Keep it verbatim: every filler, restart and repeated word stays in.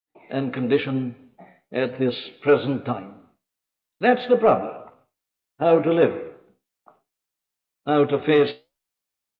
and condition at this present time. That's the problem. How to live. How to face